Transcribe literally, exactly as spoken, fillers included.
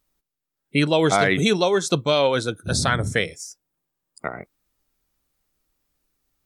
He lowers I, the he lowers the bow as a, a sign of faith. All right.